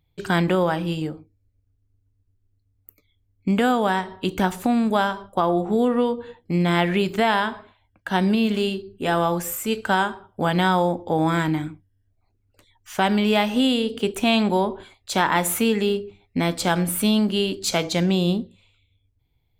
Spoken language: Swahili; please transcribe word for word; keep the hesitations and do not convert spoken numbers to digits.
katika ndoa hiyo. Ndoa itafungwa kwa uhuru na ridhaa kamili ya wahusika wanaooana. Familia hii, kitengo cha asili na cha msingi cha jamii,